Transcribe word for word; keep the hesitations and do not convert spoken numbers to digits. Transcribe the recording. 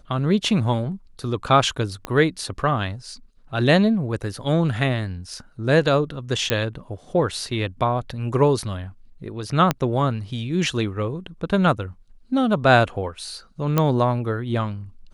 On reaching home, to Lukashka's great surprise, Olenin with his own hands led out of the shed a horse he had bought in Groznoe. It was not the one he usually rode, but another. Not a bad horse, though no longer young.